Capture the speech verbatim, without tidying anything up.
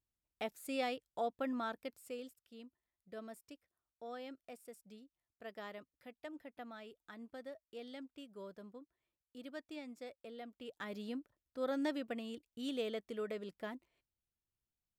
F C I open market sale scheme domestic (O M S S D) പ്രകാരം ഘട്ടം ഘട്ടമായി അൻപത് L M T ഗോതമ്പും ഇരുപത്തിഅഞ്ച് L M T അരിയും തുറന്ന വിപണിയിൽ ഈ ലേലത്തിലൂടെ വിൽക്കാൻ